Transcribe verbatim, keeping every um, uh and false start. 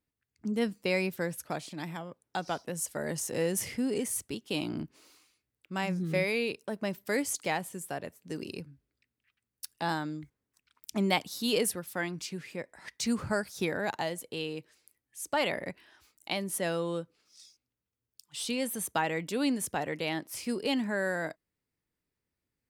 The very first question I have about this verse is, who is speaking? My mm-hmm. very, like my first guess is that it's Louis. Um, and that he is referring to her, to her here as a spider. And so she is the spider doing the spider dance, who in her